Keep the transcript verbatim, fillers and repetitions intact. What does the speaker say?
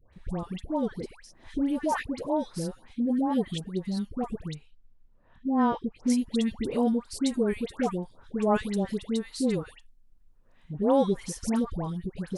Department politics were reflected also in the management of his own property. Now it seemed to him to be almost too great a trouble to write a letter to Seward. And all this has come upon him because